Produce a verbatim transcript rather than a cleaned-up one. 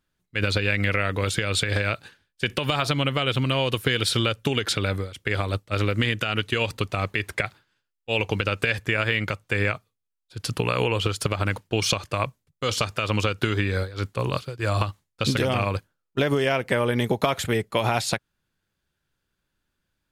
miten se jengi reagoi siellä siihen. Ja sitten on vähän semmoinen väli, semmoinen outo fiilis silleen, että tuliko se levy edes pihalle. Tai silleen, että mihin tämä nyt johtui, tämä pitkä polku, mitä tehtiin ja hinkattiin. Ja sitten se tulee ulos ja sitten se vähän niin kuin pussahtaa, pössähtää semmoiseen tyhjiöön. Ja sitten ollaan se, että jaha, tässäkin tämä oli. Levyn jälkeen oli niin kuin kaksi viikkoa hässä.